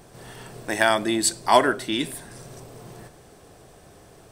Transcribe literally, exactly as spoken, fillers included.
They have these outer teeth